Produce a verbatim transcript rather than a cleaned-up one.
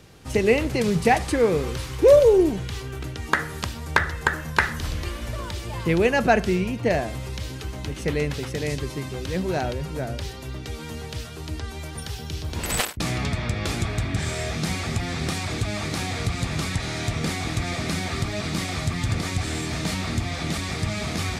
Excelente, muchachos. ¡Uh! Qué buena partidita. Excelente, excelente, chicos. Bien jugado, bien jugado.